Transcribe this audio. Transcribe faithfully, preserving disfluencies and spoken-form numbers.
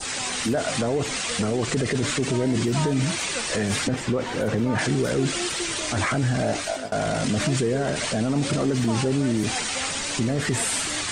لا ده هو ده هو كده كده صوته جامد جدا، في نفس الوقت اغانيه حلوه قوي، الحانها ما فيش زيها. يعني انا ممكن اقول لك بالنسبه لي ينافس